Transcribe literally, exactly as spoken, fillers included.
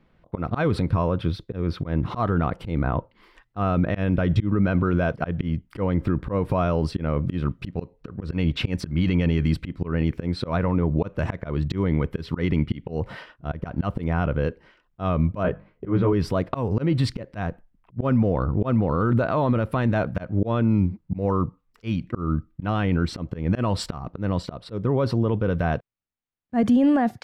when I was in college, was, it was when Hot or Not came out. Um, and I do remember that I'd be going through profiles, you know, these are people, there wasn't any chance of meeting any of these people or anything. So I don't know what the heck I was doing with this rating people. I uh, got nothing out of it. Um, but it was always like, oh, let me just get that one more, one more, or the, oh, I'm going to find that, that one more eight or nine or something, and then I'll stop and then I'll stop. So there was a little bit of that. Badin left